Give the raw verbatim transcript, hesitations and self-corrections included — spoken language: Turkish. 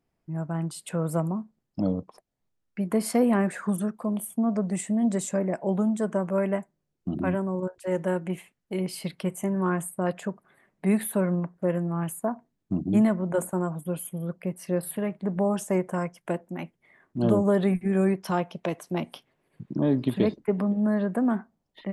Ya bence çoğu zaman. Evet. Bir de şey yani şu huzur konusunu da düşününce şöyle olunca da böyle Hı hı. paran olunca ya da bir e, şirketin varsa çok büyük sorumlulukların varsa Hı hı. yine bu da sana huzursuzluk getiriyor. Sürekli borsayı takip etmek, Evet. doları, euroyu takip etmek. Evet gibi. Sürekli bunları değil mi?